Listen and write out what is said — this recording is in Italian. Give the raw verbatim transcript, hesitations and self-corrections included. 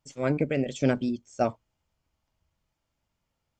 Possiamo anche prenderci una pizza.